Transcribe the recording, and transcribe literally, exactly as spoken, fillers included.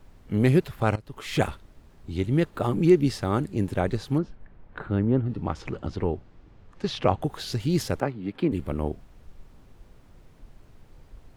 مےٚ ہیوٚت فرحتک شہہ ییٚلہ مےٚ کامیٲبی سان اندراجس منٛز خامین ہنٛد مسلہٕ أنٛزروو تہٕ سٹاکک صحیح سطح یقینی بنوو۔